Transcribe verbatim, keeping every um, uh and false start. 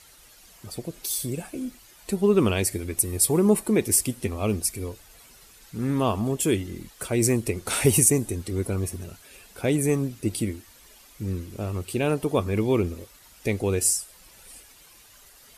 まあ、そこ嫌いってほどでもないですけど、別にね、それも含めて好きっていうのはあるんですけど、まあ、もうちょい改善点、改善点って上から目線だな。改善できる。うん。あの、嫌いなとこはメルボルンの天候です。